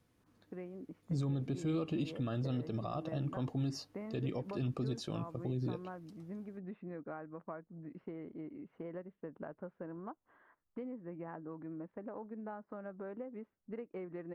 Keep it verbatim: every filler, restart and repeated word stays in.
Somit befürworte ich gemeinsam mit dem Rat einen Kompromiss, der die Opt-in-Position favorisiert. Bizim gibi düşünüyor galiba, farklı şey, şeyler istediler tasarımla. Deniz de geldi o gün mesela. O günden sonra böyle biz direkt evlerine